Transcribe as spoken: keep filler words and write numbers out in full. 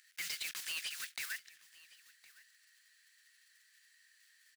And did you believe he would do it?